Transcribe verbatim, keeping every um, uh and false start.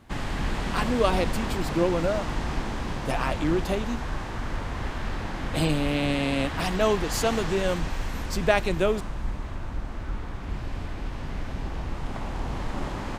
I knew I had teachers growing up that I irritated. And I know that some of them, see, back in those